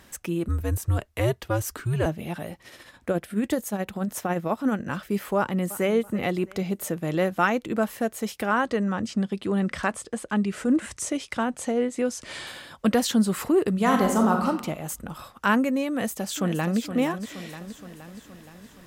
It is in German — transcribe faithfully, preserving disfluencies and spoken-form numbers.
geben, wenn es nur etwas kühler wäre. Dort wütet seit rund zwei Wochen und nach wie vor eine selten erlebte Hitzewelle. Weit über vierzig Grad, in manchen Regionen kratzt es an die fünfzig Grad Celsius. Und das schon so früh im Jahr, der Sommer kommt ja erst noch. Angenehm ist das schon lang nicht mehr.